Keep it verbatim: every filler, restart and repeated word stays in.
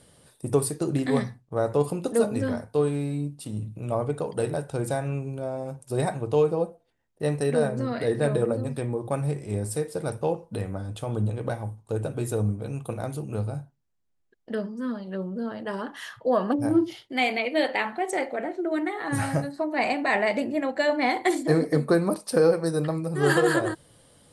thì tôi sẽ tự đi luôn, À, và tôi không tức giận đúng gì rồi, cả, tôi chỉ nói với cậu đấy là thời gian ờ, giới hạn của tôi thôi. Thì em thấy là đúng rồi, đấy là đều đúng là rồi. những cái mối quan hệ sếp rất là tốt để mà cho mình những cái bài học tới tận bây giờ mình vẫn còn áp dụng được á. Đúng rồi, đúng rồi đó. Ủa mà Dạ. này, nãy giờ tám quá trời quá đất luôn á. À, không phải em bảo là định đi nấu cơm hả? em em quên mất, trời ơi bây giờ năm giờ hơn rồi.